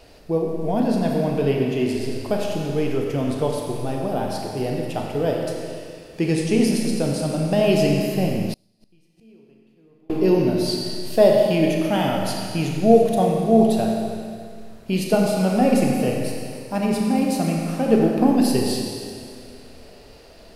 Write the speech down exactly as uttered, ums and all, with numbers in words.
Well, why doesn't everyone believe in Jesus is a question the reader of John's Gospel may well ask at the end of chapter eight. Because Jesus has done some amazing things. He's healed incurable illness, fed huge crowds, he's walked on water. He's done some amazing things, and he's made some incredible promises.